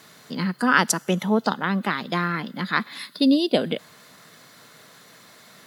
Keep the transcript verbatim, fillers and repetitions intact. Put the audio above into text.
นะคะก็อาจจะเป็นโทษต่อร่างกายได้นะคะทีนี้เดี๋ยว